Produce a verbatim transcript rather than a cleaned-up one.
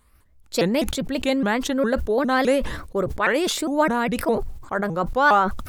Chennai Triplicane mansion உள்ள போனாலே ஒரு பழைய ஷூவாட அடிக்கும். அடங்கப்பா.